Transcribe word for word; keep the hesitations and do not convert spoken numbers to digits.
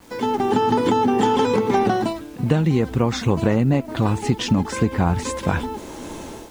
Da li je prošlo vreme klasičnog slikarstva?